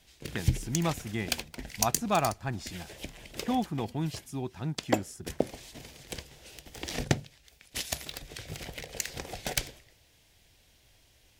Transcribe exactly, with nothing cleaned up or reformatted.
天住みます芸人松原谷氏が恐怖の本質を探求する。